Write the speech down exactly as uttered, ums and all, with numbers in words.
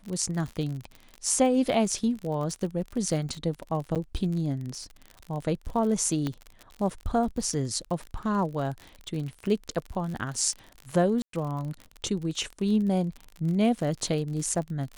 was nothing, save as he was the representative of opinions, of a policy, of purposes, of power to inflict upon us those wrongs to which free men never tamely submit.